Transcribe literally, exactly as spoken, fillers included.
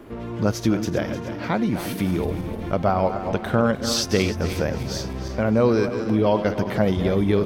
Let's do it today. How do you feel about the current state of things? And I know that we all got to kind of yo-yo